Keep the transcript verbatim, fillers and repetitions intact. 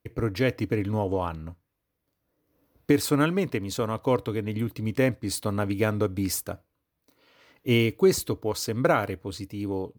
e progetti per il nuovo anno. Personalmente mi sono accorto che negli ultimi tempi sto navigando a vista e questo può sembrare positivo